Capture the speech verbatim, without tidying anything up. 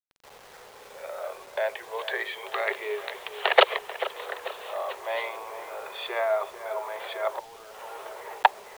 Um, anti-rotation bracket, uh, main uh, shaft, metal main shaft holder.